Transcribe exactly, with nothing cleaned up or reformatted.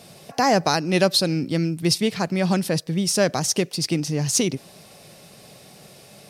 Der er jeg bare netop sådan, jamen hvis vi ikke har et mere håndfast bevis, så er jeg bare skeptisk indtil jeg har set det.